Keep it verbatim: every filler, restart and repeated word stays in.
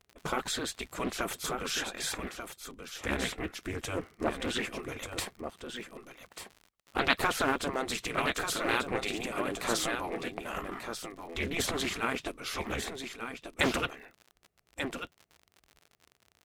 Praxis, die Kundschaft zu bescheißen. Wer nicht mitspielte, machte sich unbeliebt. machte sich unbeliebt. An der Kasse hatte man sich die Leute zu merken, die nie einen Kassenbon nahmen. Die ließen sich leichter beschummeln. Im dritten. Im dritten.